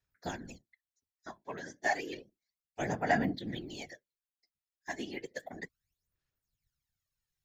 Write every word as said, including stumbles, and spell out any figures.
காண்பேன். அப்பொழுது தரையில் பளபளவென்று மின்னியது. அதை எடுத்துக்கொண்டு